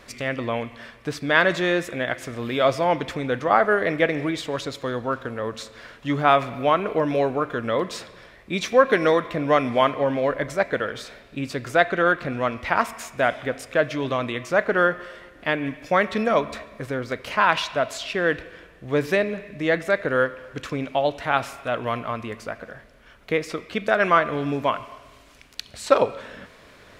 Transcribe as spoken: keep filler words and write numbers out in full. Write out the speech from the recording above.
standalone. This manages and acts as a liaison between the driver and getting resources for your worker nodes. You have one or more worker nodes. Each worker node can run one or more executors. Each executor can run tasks that get scheduled on the executor. And point to note is there's a cache that's shared within the executor between all tasks that run on the executor. Okay, so keep that in mind, and we'll move on. So